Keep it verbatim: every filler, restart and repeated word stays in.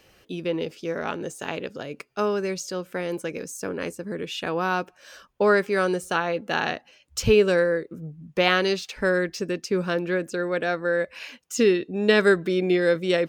even if you're on the side of like, oh, they're still friends, like it was so nice of her to show up, or if you're on the side that Taylor banished her to the two hundreds or whatever to never be near a V I